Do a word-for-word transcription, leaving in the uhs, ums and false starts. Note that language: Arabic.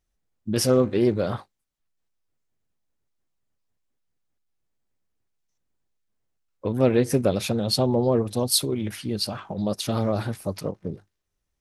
بسبب ايه بقى؟ اوفر ريتد علشان عصام عمر بتوع السوق اللي فيه، صح؟ هما اتشهروا اخر فترة وكده.